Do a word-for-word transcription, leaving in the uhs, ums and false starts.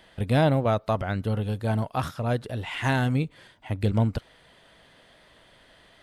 غارغانو. بعد طبعا جوري غارغانو أخرج الحامي حق المنطقة